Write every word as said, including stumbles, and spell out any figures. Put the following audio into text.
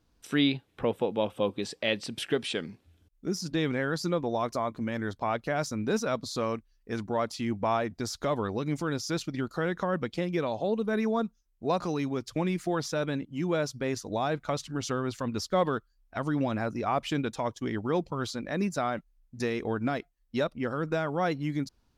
free Pro Football Focus ad subscription. This is David Harrison of the Locked On Commanders podcast, and this episode is brought to you by Discover. Looking for an assist with your credit card but can't get a hold of anyone? Luckily, with twenty-four seven U S-based live customer service from Discover, everyone has the option to talk to a real person anytime, day or night. Yep, you heard that right. You can